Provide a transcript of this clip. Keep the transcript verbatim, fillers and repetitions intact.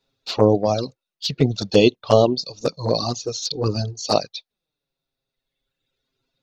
for a while, keeping the date palms of the oasis within sight.